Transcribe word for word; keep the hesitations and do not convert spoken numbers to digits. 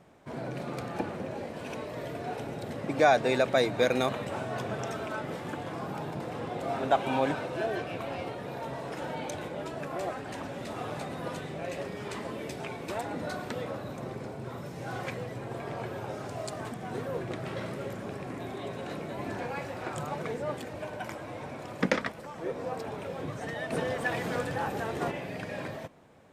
Pigado ila fiber, no? Madakmol.